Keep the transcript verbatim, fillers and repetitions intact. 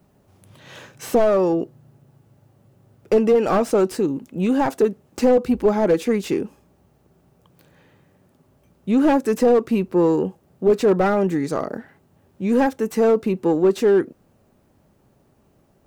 So, and then also too, you have to tell people how to treat you. You have to tell people what your boundaries are. You have to tell people what your